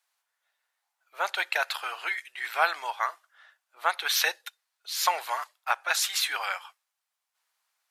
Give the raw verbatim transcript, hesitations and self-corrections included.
vingt-quatre rue du Val Morin, vingt-sept, cent vingt à Pacy-sur-Eure